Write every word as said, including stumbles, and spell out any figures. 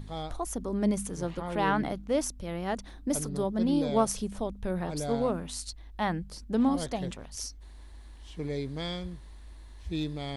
possible ministers of the crown at this period, Mister Dobony was, he thought, perhaps the worst and the most dangerous.